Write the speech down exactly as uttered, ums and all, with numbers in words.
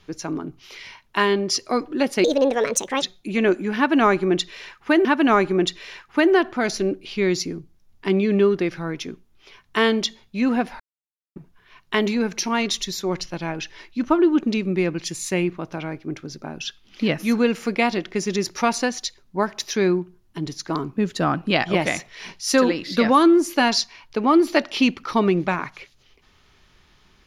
with someone. And, or let's say, even in the romantic, right? You know, you have an argument. When have an argument, when that person hears you and you know they've heard you and you have heard them and you have tried to sort that out, you probably wouldn't even be able to say what that argument was about. Yes. You will forget it because it is processed, worked through, and it's gone. Moved on. Yeah. Yes. Okay. So Delete, the yeah. ones that the ones that keep coming back,